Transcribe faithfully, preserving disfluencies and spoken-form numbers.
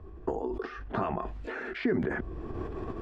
olur. Tamam. Şimdi